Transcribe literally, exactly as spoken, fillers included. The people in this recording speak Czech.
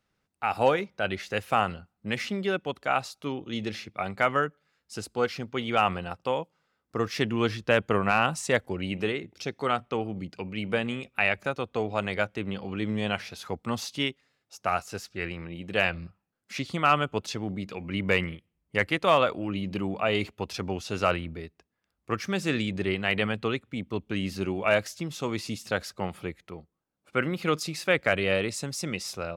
Ahoj, tady Štefan. V dnešním díle podcastu Leadership Uncovered se společně podíváme na to, proč je důležité pro nás jako lídry překonat touhu být oblíbený a jak tato touha negativně ovlivňuje naše schopnosti stát se skvělým lídrem. Všichni máme potřebu být oblíbení. Jak je to ale u lídrů a jejich potřebou se zalíbit? Proč mezi lídry najdeme tolik people pleaserů a jak s tím souvisí strach z konfliktu? V prvních rocích své kariéry jsem si myslel,